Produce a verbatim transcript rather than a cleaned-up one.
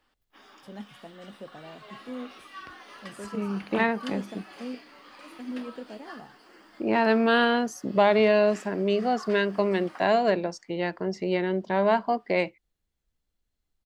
personas que están menos preparadas que tú. Entonces, sí, claro tú que estás, sí. estás muy bien preparada. Y además varios amigos me han comentado de los que ya consiguieron trabajo que